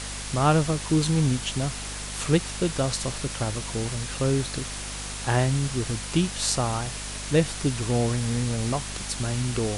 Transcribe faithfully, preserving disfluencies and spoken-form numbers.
Marva Kuzminichna flicked the dust off the clavichord and closed it, and with a deep sigh left the drawing-room and locked its main door.